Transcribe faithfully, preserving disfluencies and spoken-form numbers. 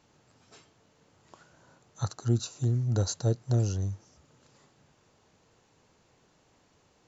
открыть фильм достать ножи